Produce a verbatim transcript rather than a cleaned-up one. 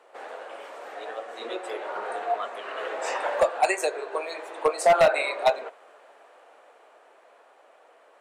అదే సార్ కొన్ని కొన్నిసార్లు అది అది